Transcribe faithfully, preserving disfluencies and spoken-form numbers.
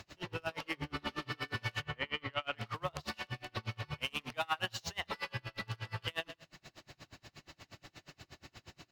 like you. Ain't got a crust, ain't got a cent. Can